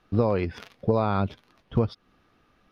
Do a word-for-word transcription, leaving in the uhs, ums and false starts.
ddoeth gwlad.